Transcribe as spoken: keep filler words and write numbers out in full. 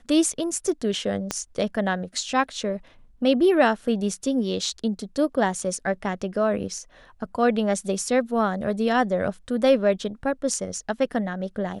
These institutions, the economic structure, may be roughly distinguished into two classes or categories, according as they serve one or the other of two divergent purposes of economic life.